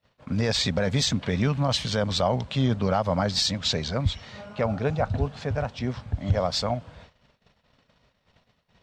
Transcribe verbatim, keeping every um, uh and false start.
Nesse brevíssimo período, nós fizemos algo que durava mais de cinco, seis anos, que é um grande acordo federativo em relação